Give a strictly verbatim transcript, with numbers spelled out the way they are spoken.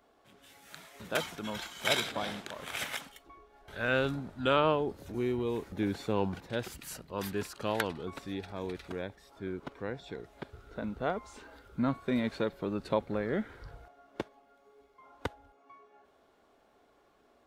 That's the most satisfying part. And now we will do some tests on this column and see how it reacts to pressure. ten taps, nothing except for the top layer.